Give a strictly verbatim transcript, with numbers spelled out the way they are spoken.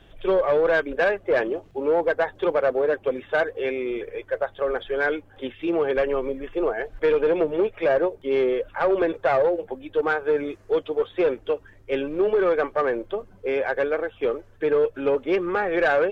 Ahora a mitad de este año, un nuevo catastro para poder actualizar el, el catastro nacional que hicimos el año dos mil diecinueve, pero tenemos muy claro que ha aumentado un poquito más del ocho por ciento el número de campamentos eh, acá en la región, pero lo que es más grave